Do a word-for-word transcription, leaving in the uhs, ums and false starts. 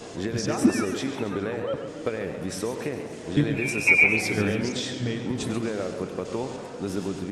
Želede so se očitno bile previsoke, želede so se pa niso nič, nič drugega kot pa to, da zagotovi